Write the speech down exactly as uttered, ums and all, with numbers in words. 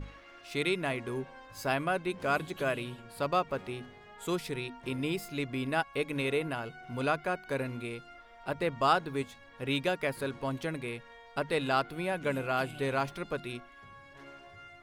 ਸ਼੍ਰੀ Naidu, Saeima ਦੀ ਕਾਰਜਕਾਰੀ ਸਭਾਪਤੀ Sushri Inese Libina Egnere ਨਾਲ ਮੁਲਾਕਾਤ ਕਰਨਗੇ ਅਤੇ ਬਾਅਦ ਵਿੱਚ ਰੀਗਾ ਕੈਸਲ ਪਹੁੰਚਣਗੇ ਅਤੇ ਲਾਤਵੀਆ ਗਣਰਾਜ ਦੇ ਰਾਸ਼ਟਰਪਤੀ